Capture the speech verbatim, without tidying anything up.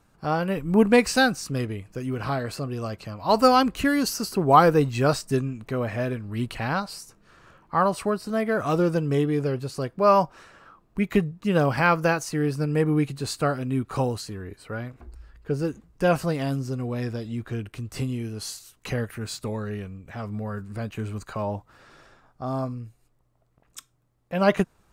Uh, and it would make sense, maybe, that you would hire somebody like him. Although I'm curious as to why they just didn't go ahead and recast Arnold Schwarzenegger, other than maybe they're just like, well, we could, you know, have that series, and then maybe we could just start a new Cole series, right? Because it definitely ends in a way that you could continue this character's story and have more adventures with Cole. Um, and I could